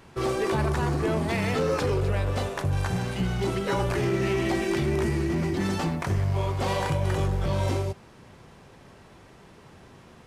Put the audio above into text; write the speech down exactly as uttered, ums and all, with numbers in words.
They gotta clap your hands, children. Keep moving your feet. People don't know.